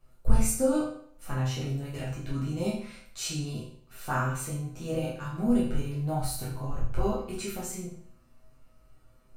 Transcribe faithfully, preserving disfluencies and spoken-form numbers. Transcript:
Questo fa nascere in noi gratitudine, ci fa sentire amore per il nostro corpo e ci fa sentire